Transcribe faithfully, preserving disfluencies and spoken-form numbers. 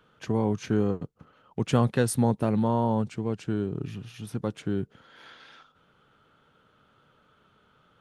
tu vois, où tu, euh, où tu encaisses mentalement, tu vois, tu, je, je sais pas, tu,